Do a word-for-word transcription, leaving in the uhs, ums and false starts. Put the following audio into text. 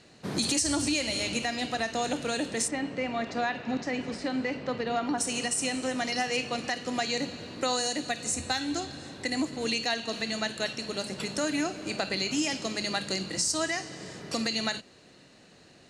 ¿Y qué se nos viene? Y aquí también para todos los proveedores presentes hemos hecho mucha difusión de esto, pero vamos a seguir haciendo de manera de contar con mayores proveedores participando. Tenemos publicado el convenio marco de artículos de escritorio y papelería, el convenio marco de impresora, convenio marco